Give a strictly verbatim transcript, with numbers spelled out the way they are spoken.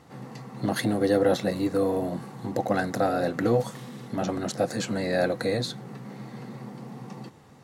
Imagino que ya habrás leído un poco la entrada del blog, más o menos te haces una idea de lo que es.